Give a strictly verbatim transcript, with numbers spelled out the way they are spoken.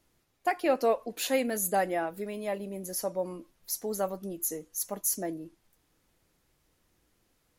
"Takie oto uprzejme zdania wymieniali między sobą współzawodnicy, sportsmeni."